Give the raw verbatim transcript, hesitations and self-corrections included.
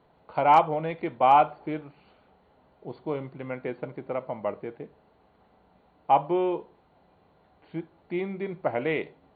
खराब होने के बाद फिर उसको इम्प्लीमेंटेशन की तरफ हम बढ़ते थे। अब तीन दिन पहले